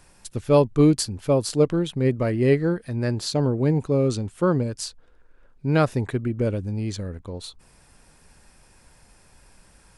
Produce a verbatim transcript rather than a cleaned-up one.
The felt boots and felt slippers made by Jaeger, and then summer wind clothes and fur mitts. Nothing could be better than these articles.